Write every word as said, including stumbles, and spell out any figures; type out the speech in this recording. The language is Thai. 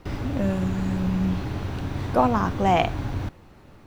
เออก็รักแหละ